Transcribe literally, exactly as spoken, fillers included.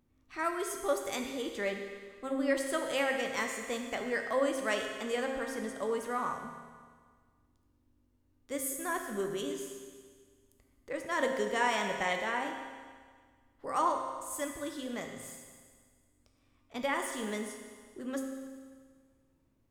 How are we supposed to end hatred when we are so arrogant as to think that we are always right and the other person is always wrong? This is not the movies. There's not a good guy and a bad guy. We're all simply humans. And as humans, we must